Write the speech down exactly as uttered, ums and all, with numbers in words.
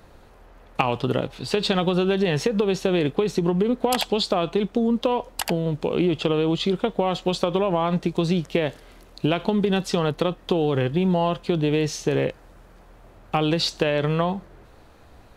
Autodrive. Se c'è una cosa del genere, se doveste avere questi problemi qua, spostate il punto un po', io ce l'avevo circa qua, spostatelo avanti, così che la combinazione trattore rimorchio deve essere all'esterno